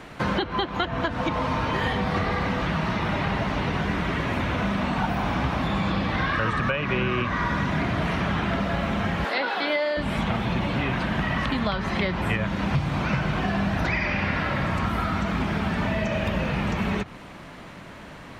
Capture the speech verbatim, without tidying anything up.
There's the baby. There she is. She loves kids. Yeah.